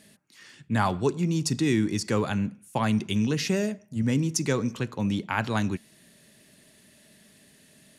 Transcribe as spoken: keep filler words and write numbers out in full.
Now, what you need to do is go and find English here. You may need to go and click on the Add Language